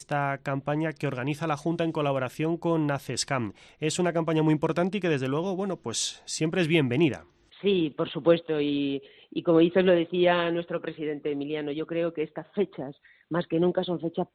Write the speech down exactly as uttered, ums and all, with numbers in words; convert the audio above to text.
esta campaña que organiza la Junta en colaboración con NACESCAM. Es una campaña muy importante y que desde luego, bueno, pues siempre es bienvenida. Sí, por supuesto, y, y como dices, lo decía nuestro presidente Emiliano, yo creo que estas fechas, más que nunca, son fechas